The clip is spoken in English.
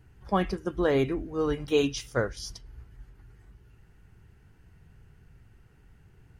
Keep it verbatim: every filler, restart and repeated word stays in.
point of the blade will engage first.